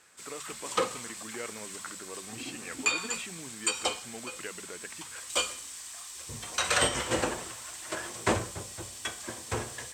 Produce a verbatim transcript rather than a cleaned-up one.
Трасса по срокам регулярного закрытого размещения, благодаря чему инвесторы смогут приобретать актив.